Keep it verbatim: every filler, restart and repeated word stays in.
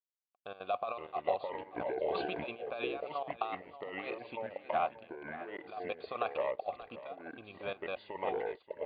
Eh, la parola ospite, ospite in italiano ha due significati, la persona che ospita, in inglese host,